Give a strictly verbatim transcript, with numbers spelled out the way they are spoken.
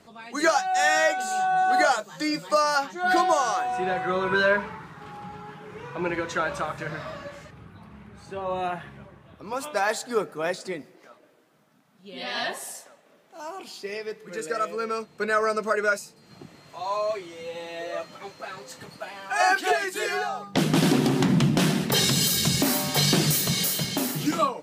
We got eggs. We got FIFA. Come on. See that girl over there? I'm gonna go try and talk to her. So, uh, I must ask you a question. Yes? Oh, save it. We just got off a limo, but now we're on the party bus. Oh, yeah. M K T! Yo!